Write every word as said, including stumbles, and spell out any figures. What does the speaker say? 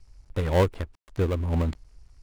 They all kept still a moment.